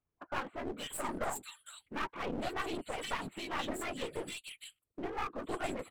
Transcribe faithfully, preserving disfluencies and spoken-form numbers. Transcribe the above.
percentage कम दं नाथाय नों आंनिफ्राय बांसिन लानो नागिरदों नों आंखौ थगायनो